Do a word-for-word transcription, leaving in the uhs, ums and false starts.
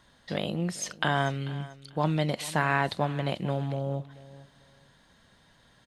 swings. Um, one minute sad, one minute normal.